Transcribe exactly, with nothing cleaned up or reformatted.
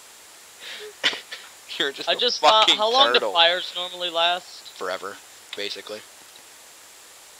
You're just I a just fucking thought, how long turtle. do fires normally last? Forever, basically.